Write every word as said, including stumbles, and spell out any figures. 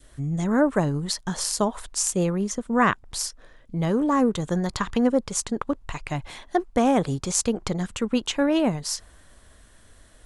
There arose a soft series of raps, no louder than the tapping of a distant woodpecker, and barely distinct enough to reach her ears.